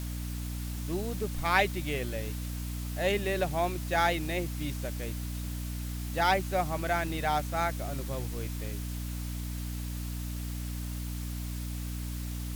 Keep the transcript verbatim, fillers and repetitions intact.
दूध फाटि गेल अछि एहि लेल हम चाय नहि पी सकैत छी जाहिसँ हमरा निराशाक अनुभव होइत अछि।